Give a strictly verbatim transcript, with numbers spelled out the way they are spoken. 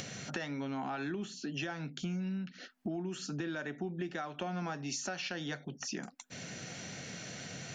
appartengono all'Ust-Janskij ulus della Repubblica Autonoma di Sacha-Jacuzia.